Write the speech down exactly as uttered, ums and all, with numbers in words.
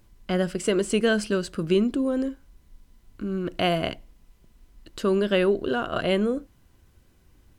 Er der for eksempel sikkerhedslås på vinduerne? Mm, af tunge reoler og andet?